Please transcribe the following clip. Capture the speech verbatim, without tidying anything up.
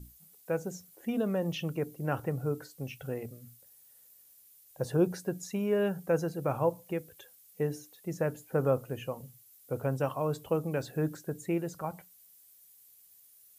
dass es viele Menschen gibt, die nach dem Höchsten streben. Das höchste Ziel, das es überhaupt gibt, ist die Selbstverwirklichung. Wir können es auch ausdrücken, das höchste Ziel ist Gott.